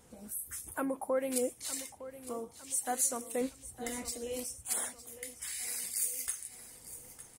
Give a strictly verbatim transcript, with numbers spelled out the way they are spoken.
I'm recording it. I'm recording it. Oh, that's something. It actually is.